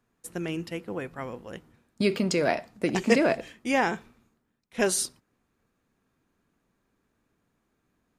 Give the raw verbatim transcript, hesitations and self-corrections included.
the main takeaway, probably. You can do it. That you can do it. Yeah. Because